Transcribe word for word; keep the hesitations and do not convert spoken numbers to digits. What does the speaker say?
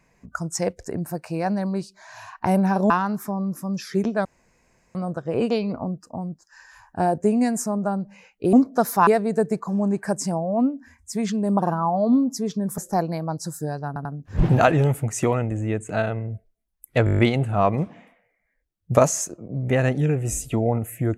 Konzept im Verkehr, nämlich ein Herumfahren von, von Schildern und Regeln und, und äh, Dingen, sondern eher wieder die Kommunikation zwischen dem Raum, zwischen den Teilnehmern zu fördern. In all Ihren Funktionen, die Sie jetzt ähm, erwähnt haben, was wäre Ihre Vision für